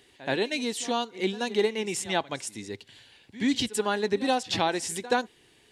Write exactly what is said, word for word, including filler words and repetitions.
Yani Renegade şu an elinden gelen en iyisini yapmak isteyecek. Büyük ihtimalle de biraz çaresizlikten